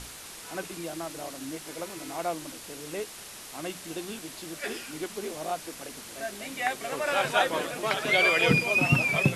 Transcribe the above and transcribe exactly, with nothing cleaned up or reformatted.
அனைத்து இந்திய அண்ணா திராவிட முன்னேற்ற கழகம் இந்த நாடாளுமன்ற தேர்தலிலே அனைத்து இடங்களில் வெற்றி பெற்று மிகப்பெரிய வரலாற்றை படைக்கப்பட்டது.